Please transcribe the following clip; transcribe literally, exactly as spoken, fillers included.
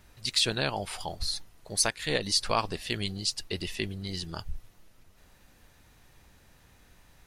Dictionnaire en France, consacré à l'histoire des féministes et des féminismes.